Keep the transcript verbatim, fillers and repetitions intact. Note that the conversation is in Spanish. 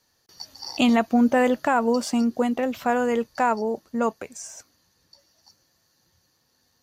En la punta del cabo se encuentra el faro del cabo López.